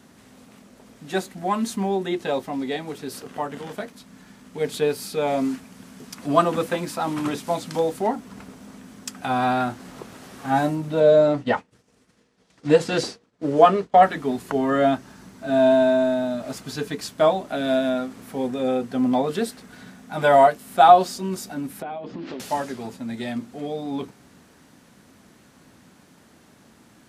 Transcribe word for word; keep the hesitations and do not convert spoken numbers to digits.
just one small detail from the game, which is a particle effect, which is um, one of the things I'm responsible for. Uh, and uh, yeah, this is one particle for uh, uh, a specific spell uh, for the Demonologist, and there are thousands and thousands of particles in the game, all